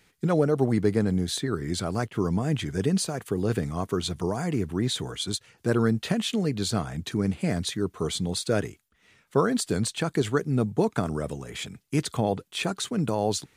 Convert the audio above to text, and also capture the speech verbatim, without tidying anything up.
You know, whenever we begin a new series, I like to remind you that Insight for Living offers a variety of resources that are intentionally designed to enhance your personal study. For instance, Chuck has written a book on Revelation. It's called Chuck Swindoll's